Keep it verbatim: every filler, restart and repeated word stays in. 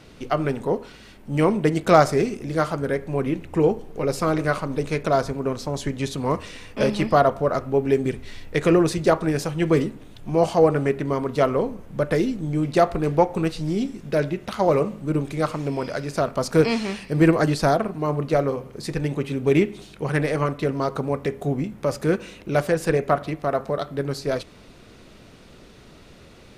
am nañ ko ñoom dañuy classé li nga xam ne rek moo di clos wala sans li nga xam ne dañ koy classé mu doon sans suite justement ci par rapport ak boobu le mbir et que loolu si jàpp nañ ne sax ñu bëri moo xawoon a métti Mamour Diallo ba tey ñu jàpp ne bokk na ci ñi dal di taxawaloon mbirum ki nga xam ne moo di Adji Sarr parce que mbirum Adji Sarr Mamour Diallo cité nañ ko ci lu bëri wax na ne éventuellement que moo teg coup bi parce que l'affaire serait partie par rapport ak dénonciation